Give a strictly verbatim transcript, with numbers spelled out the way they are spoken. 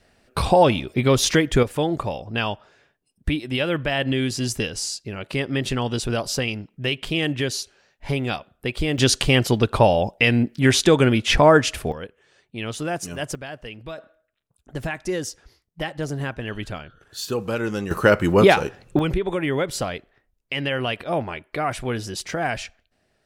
call you. It goes straight to a phone call. Now, the other bad news is this. You know, I can't mention all this without saying they can just hang up. They can just cancel the call, and you're still going to be charged for it. You know, so that's yeah. that's a bad thing. But the fact is, that doesn't happen every time. Still better than your crappy website. Yeah. When people go to your website and they're like, oh my gosh, what is this trash?